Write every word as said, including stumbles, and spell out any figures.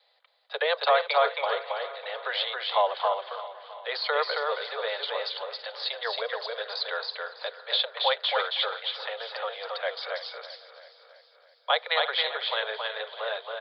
Today I'm talking with Mike, Mike and Amberjeet Hollifer. They serve as the lead evangelist and senior women's minister at Mission Point Church in San Antonio, Texas. Mike and Amberjeet planted and led